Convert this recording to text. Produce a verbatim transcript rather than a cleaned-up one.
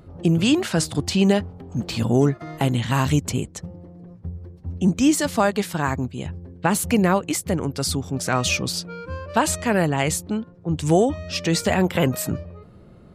In Wien fast Routine, in Tirol eine Rarität. In dieser Folge fragen wir, was genau ist ein Untersuchungsausschuss? Was kann er leisten und wo stößt er an Grenzen?